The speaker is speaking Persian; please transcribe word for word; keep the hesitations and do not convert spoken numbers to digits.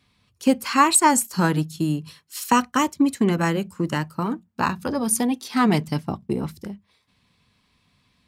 که ترس از تاریکی فقط میتونه برای کودکان و افراد با سن کم اتفاق بیفته.